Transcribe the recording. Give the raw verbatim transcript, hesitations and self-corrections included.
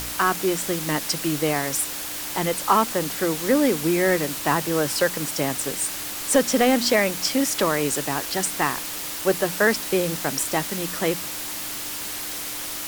obviously meant to be theirs, and it's often through really weird and fabulous circumstances. So today I'm sharing two stories about just that, with the first being from Stephanie Clay.